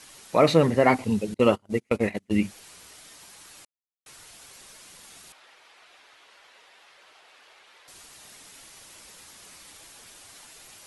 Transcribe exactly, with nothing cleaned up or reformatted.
واصلا لما تلعب في انجلترا خليك فاكر الحته دي.